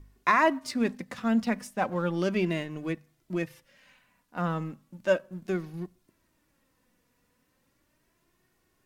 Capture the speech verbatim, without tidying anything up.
add to it the context that we're living in with with um, the the